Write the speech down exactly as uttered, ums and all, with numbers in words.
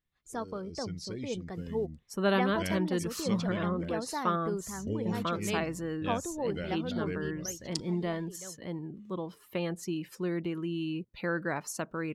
so với tổng số tiền cần thu. So that I'm not tempted to fool around with fonts and font sizes and page numbers and indents and little fancy fleur-de-lis paragraph separators.